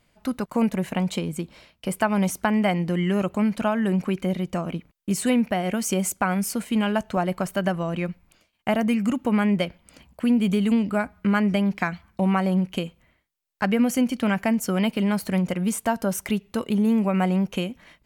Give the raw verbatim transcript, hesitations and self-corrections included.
tutto contro i francesi, che stavano espandendo il loro controllo in quei territori. Il suo impero si è espanso fino all'attuale Costa d'Avorio. Era del gruppo Mandé, quindi di lingua mandenka o malinché. Abbiamo sentito una canzone che il nostro intervistato ha scritto in lingua malinché